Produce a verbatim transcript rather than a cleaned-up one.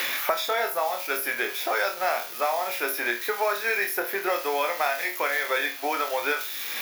و شاید زمانش رسیده، شاید نه، زمانش رسیده که واژه ریش سفید را دوباره معنی کنیم و یک بعد مدرن